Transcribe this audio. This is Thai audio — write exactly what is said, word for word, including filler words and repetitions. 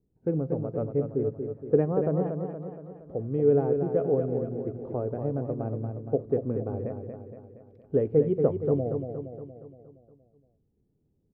ซึ่งมันส่งมาตอนเที่ยงคืนแสดงว่าตอนนี้ผมมีเวลาที่จะโอนเงินบิตคอยน์ไปให้มันประมาณ หกเจ็ด หมื่นบาทเนี่ยเหลือแค่ยี่สิบสองชั่วโมง